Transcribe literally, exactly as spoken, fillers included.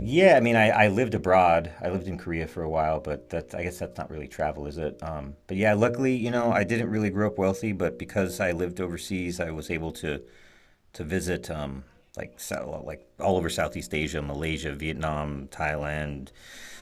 Yeah, I mean, I, I lived abroad. I lived in Korea for a while, but that's, I guess that's not really travel, is it? Um, but yeah, luckily, you know, I didn't really grow up wealthy, but because I lived overseas, I was able to to visit um, like so, like all over Southeast Asia, Malaysia, Vietnam, Thailand,